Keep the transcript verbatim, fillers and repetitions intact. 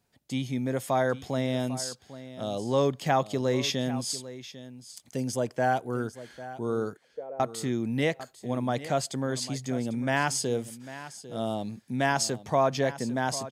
dehumidifier, dehumidifier plans, plans uh, load calculations, uh, load calculations, things like that. We're, like that. we're Shout out to Nick, to one of my Nick, customers. Of my He's doing customers. a massive, doing a massive, um, massive um, project massive in Massachusetts.